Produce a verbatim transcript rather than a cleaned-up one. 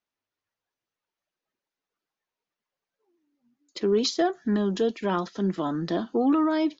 Teresa, Mildred, Ralph and Vonda all arrived